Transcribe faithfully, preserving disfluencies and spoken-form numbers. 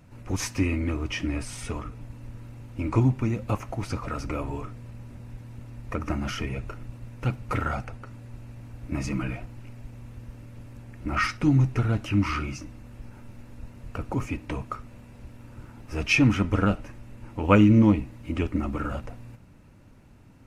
Пустые мелочные ссоры и глупые о вкусах разговор, когда наш век так краток на земле. На что мы тратим жизнь? Каков итог? Зачем же брат войной идет на брата?